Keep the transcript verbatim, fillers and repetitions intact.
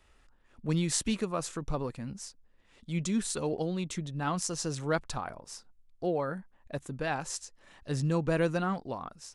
When you speak of us Republicans, you do so only to denounce us as reptiles, or, at the best, as no better than outlaws.